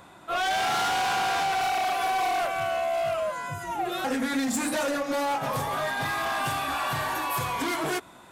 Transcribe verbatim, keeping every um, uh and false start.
Elle est venue juste derrière moi.